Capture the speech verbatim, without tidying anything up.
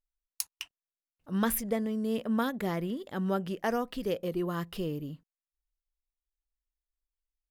Macindano-inĩ ma ngari, Mwangi arokire erĩ wa kerĩ.